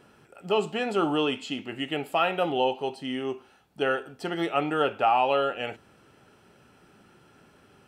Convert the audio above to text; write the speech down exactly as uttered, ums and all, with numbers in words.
Those bins are really cheap. If you can find them local to you, they're typically under a dollar, and